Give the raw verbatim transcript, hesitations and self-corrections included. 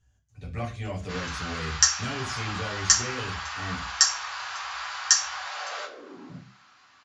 The blocking off the rights away. Now it seems Irish Gael and